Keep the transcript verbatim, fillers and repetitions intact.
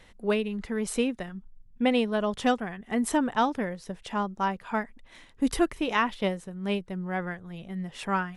waiting to receive them, many little children, and some elders of childlike heart, who took the ashes and laid them reverently in the shrine.